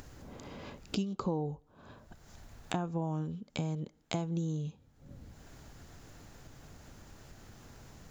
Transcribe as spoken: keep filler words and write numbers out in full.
Ginkgo, Avon, and Avene.